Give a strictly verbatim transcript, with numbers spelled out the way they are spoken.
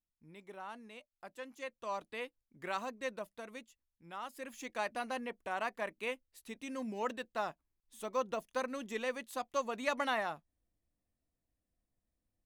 ਨਿਗਰਾਨ ਨੇ ਅਚਨਚੇਤ ਤੌਰ 'ਤੇ ਗ੍ਰਾਹਕ ਦੇ ਦਫ਼ਤਰ ਵਿੱਚ ਨਾ ਸਿਰਫ਼ ਸ਼ਿਕਾਇਤਾਂ ਦਾ ਨਿਪਟਾਰਾ ਕਰਕੇ ਸਥਿਤੀ ਨੂੰ ਮੋੜ ਦਿੱਤਾ, ਸਗੋਂ ਦਫ਼ਤਰ ਨੂੰ ਜ਼ਿਲ੍ਹੇ ਵਿੱਚ ਸਭ ਤੋਂ ਵਧੀਆ ਬਣਾਇਆ।